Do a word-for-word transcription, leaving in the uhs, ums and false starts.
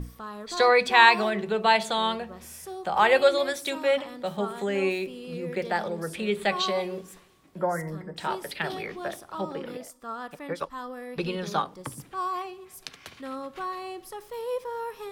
story tag going to the goodbye song. The audio goes a little bit stupid, but hopefully you get that little repeated section going into the top. It's kind of weird, but hopefully you'll get it. Okay, here we go. Beginning of the song. No bribes or favor.